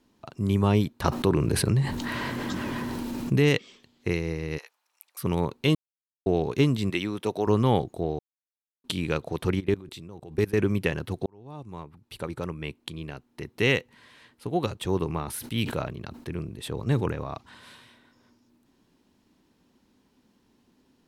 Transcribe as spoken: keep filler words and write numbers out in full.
にまい立っとるんですよね。で、えー、そのエン、こうエンジンでいうところのこうキーがこう取り入れ口のこうベゼルみたいなところはまあピカピカのメッキになってて、そこがちょうどまあスピーカーになってるんでしょうね、これは。